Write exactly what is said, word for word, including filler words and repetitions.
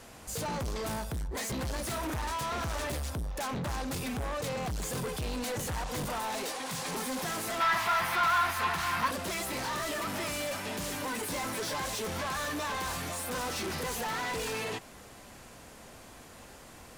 Соло, на себя найдем рай, там пальмы и море, за бикини заплывай. Будем танцевать под солнце, это песни о любви. Будет сердце жарче пламя, с ночи до зари.